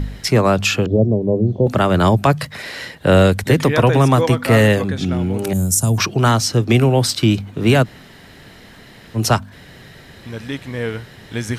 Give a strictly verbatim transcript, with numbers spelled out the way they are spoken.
vysielač žiadnou novinkou, práve naopak. K tejto problematike sa už u nás v minulosti vyjadril